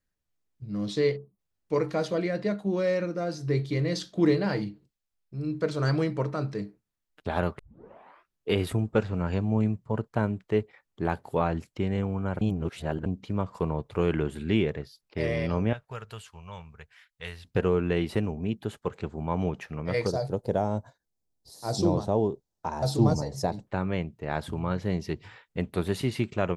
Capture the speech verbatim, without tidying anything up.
No sé, ¿por casualidad te acuerdas de quién es Kurenai? Un personaje muy importante. Claro, que es un personaje muy importante, la cual tiene una relación íntima con otro de los líderes, que no me Eh, acuerdo su nombre, es, pero le dicen humitos porque fuma mucho, no me acuerdo, exacto. creo que era, s- no, Asuma, Sabu- Asuma Asuma, Sensei. exactamente, Asuma Sensei. Entonces sí, sí, claro.